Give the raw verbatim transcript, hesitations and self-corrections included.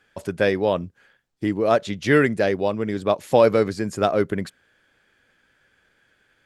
after day one. He was actually during day one when he was about five overs into that opening.